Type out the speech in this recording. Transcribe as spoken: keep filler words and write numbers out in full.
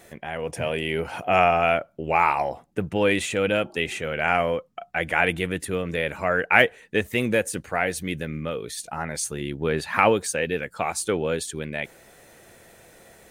And I will tell you, uh, wow, the boys showed up. They showed out. I got to give it to them. They had heart. I the thing that surprised me the most, honestly, was how excited Acosta was to win that.